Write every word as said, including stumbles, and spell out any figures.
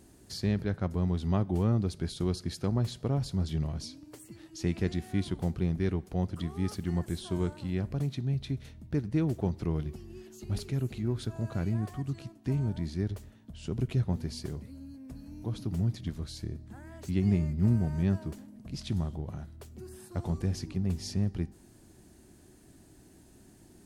Sempre acabamos magoando as pessoas que estão mais próximas de nós. Sei que é difícil compreender o ponto de vista de uma pessoa que aparentemente perdeu o controle, mas quero que ouça com carinho tudo o que tenho a dizer sobre o que aconteceu. Gosto muito de você e em nenhum momento quis te magoar. Acontece que nem sempre